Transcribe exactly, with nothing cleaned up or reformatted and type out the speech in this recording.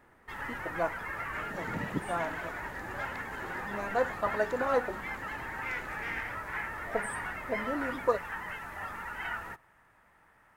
ที่ผมอยากงานครับงานได้ทำอะไรก็ได้ผมผมผมไม่ลืมเปิด